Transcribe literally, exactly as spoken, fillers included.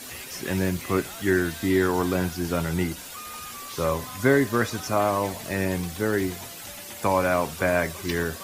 and then put your gear or lenses underneath. So very versatile and very thought out bag here.